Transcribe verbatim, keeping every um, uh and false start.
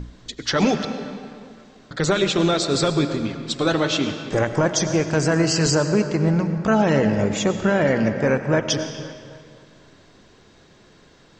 Чаму оказались у нас забытыми, спадар Василий? Перакладчики оказались забытыми, ну правильно, все правильно, перакладчик.